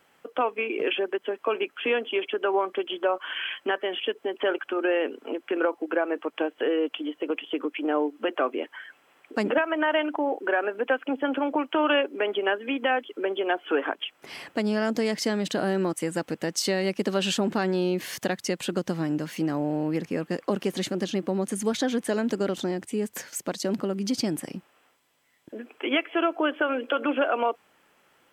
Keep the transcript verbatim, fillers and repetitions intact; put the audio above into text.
gotowi, żeby cośkolwiek przyjąć i jeszcze dołączyć do, na ten szczytny cel, który w tym roku gramy podczas trzydziestego trzeciego finału w Bytowie. Pani... Gramy na rynku, gramy w Bytowskim Centrum Kultury, będzie nas widać, będzie nas słychać. Pani Jolanto, ja chciałam jeszcze o emocje zapytać. Jakie towarzyszą Pani w trakcie przygotowań do finału Wielkiej Orkiestry Świątecznej Pomocy, zwłaszcza że celem tegorocznej akcji jest wsparcie onkologii dziecięcej? Jak co roku są to duże emocje.